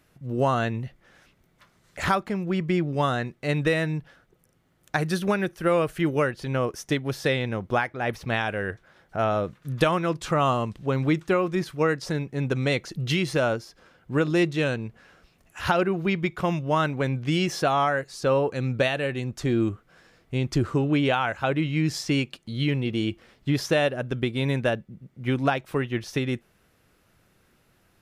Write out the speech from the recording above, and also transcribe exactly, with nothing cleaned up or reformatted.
one? How can we be one? And then I just want to throw a few words. You know, Steve was saying, you know, Black Lives Matter, uh, Donald Trump. When we throw these words in, in the mix, Jesus, religion, how do we become one when these are so embedded into into who we are? How do you seek unity? You said at the beginning that you'd like for your city